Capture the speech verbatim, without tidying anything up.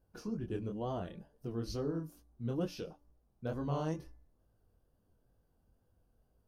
Included in the line, the reserve militia. Never mind.